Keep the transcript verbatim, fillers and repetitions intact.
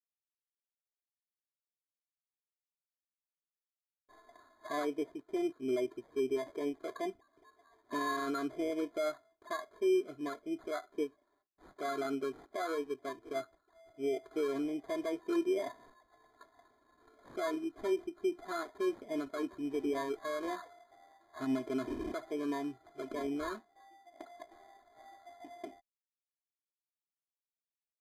Hi, this is Tim from the latest C D S games dot com, and I'm here with uh, part two of my interactive Skylanders Sparrow's Adventure walkthrough on Nintendo three D S. So you chose the two characters in a voting video earlier, and we're going to be shuffling them on the game now.